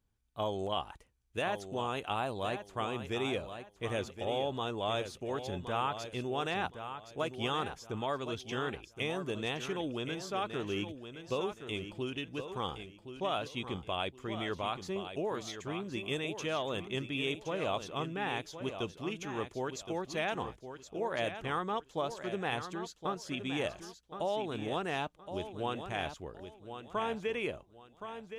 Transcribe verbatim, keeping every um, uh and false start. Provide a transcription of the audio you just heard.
A lot. That's why I like Prime Video. It has all my live sports and docs in one app, like Giannis, The Marvelous Journey, and the National Women's Soccer League, both included with Prime. Plus, you can buy Premier Boxing or stream the N H L and N B A playoffs on Max with the Bleacher Report Sports add-on, or add Paramount Plus for the Masters on C B S. All in one app with one password. Prime Video.